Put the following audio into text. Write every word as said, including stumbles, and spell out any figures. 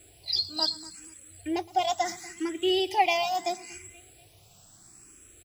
मग मग परत मग ती थोड्या वेळ येते.